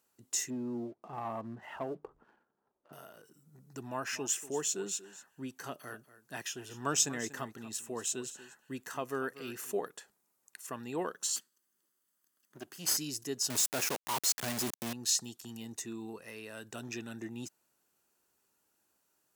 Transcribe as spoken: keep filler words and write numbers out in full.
to um, help uh, the Marshals' forces, reco- or actually the mercenary company's forces, recover a fort from the orcs. The P Cs did some special ops kinds of things, sneaking into a uh, dungeon underneath